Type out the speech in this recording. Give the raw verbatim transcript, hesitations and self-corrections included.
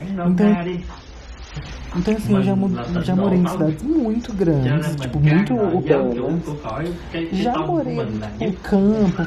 Não, então, então assim, eu já, já morei em cidades muito grandes, tipo, muito urbana. Já morei no campo,